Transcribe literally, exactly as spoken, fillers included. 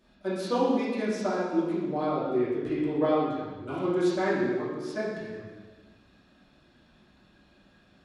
And so Mitya sat looking wildly at the people round him, not understanding what was said to him.